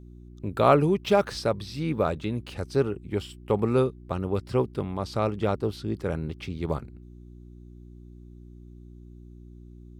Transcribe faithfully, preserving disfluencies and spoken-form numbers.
گالہو چھِ اکھ سبزی واجیٚنۍ کھیژر یۄس توٚمُلہٕ، پنہٕ ؤتھرو تہٕ مسالہٕ جاتو سۭتۍ رننہٕ چھِ یِوان۔